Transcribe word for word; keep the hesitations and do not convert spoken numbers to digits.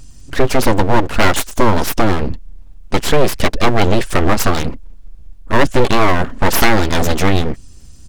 Creatures of the wood crouched still as stone. The trees kept every leaf from rustling. Earth and air were silent as a dream.